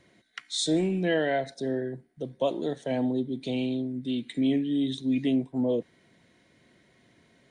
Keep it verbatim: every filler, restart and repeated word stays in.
Soon thereafter, the Butler family became the community's leading promoter.